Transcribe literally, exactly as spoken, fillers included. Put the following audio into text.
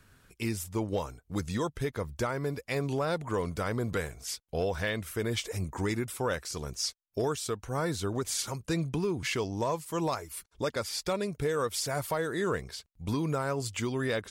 is the one with your pick of diamond and lab-grown diamond bands, all hand-finished and graded for excellence. Or surprise her with something blue she'll love for life, like a stunning pair of sapphire earrings. Blue Nile's jewelry experts